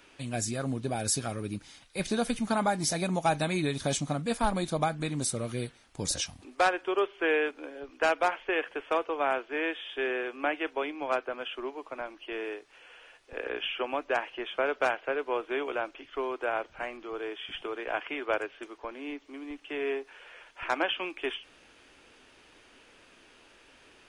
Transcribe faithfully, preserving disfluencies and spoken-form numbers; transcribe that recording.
این قضیه رو مورد بررسی قرار بدیم. ابتدا فکر می‌کنم بعد نیست، اگر مقدمه‌ای دارید خواهش می‌کنم بفرمایید تا بعد بریم به سراغ پرسش‌ها. بله درسته. در بحث اقتصاد و ورزش مگه با این مقدمه شروع بکنم که شما ده کشور برتر بازی المپیک رو در پنج دوره شش دوره اخیر بررسی بکنید، می‌بینید که همشون کش